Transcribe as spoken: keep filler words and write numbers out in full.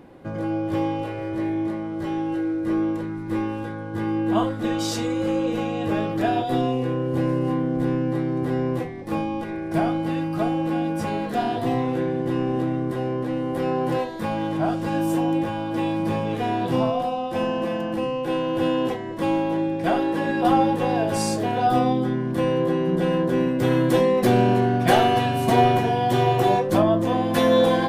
On this shitty day, kan du komma till mig? Kan du få det du vill ha? Kan du ha det så bra? Kan du få lov att ta bort